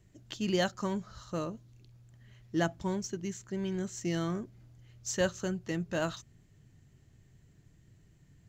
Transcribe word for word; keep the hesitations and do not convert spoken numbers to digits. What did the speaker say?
qu'il y a contre la pensée de discrimination certaines personnes